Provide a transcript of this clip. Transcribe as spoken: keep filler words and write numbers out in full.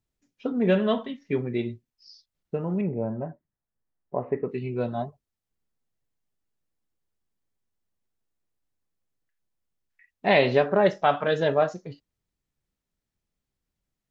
Se eu não me engano, não tem filme dele. Se eu não me engano, né? Pode ser que eu esteja enganado. É, já para preservar essa questão.